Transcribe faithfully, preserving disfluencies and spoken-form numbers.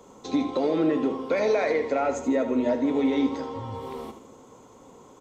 कि कौम ने जो पहला एतराज किया बुनियादी वो यही था